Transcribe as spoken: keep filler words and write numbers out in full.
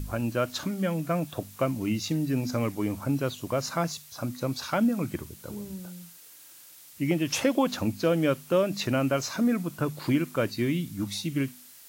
환자 천 명당 독감 의심 증상을 보인 환자 수가 사십삼 점 사 명을 기록했다고 합니다. 음. 이게 이제 최고 정점이었던 지난달 삼 일부터 구 일까지의 육십 일